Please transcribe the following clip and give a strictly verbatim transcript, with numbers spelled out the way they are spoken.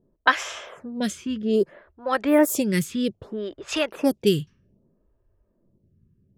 ꯑꯁ! ꯃꯁꯤꯒꯤ ꯃꯣꯗꯦꯜꯁꯤꯡ ꯑꯁꯤ ꯐꯤ ꯏꯁꯦꯠ ꯁꯦꯠꯇꯦ꯫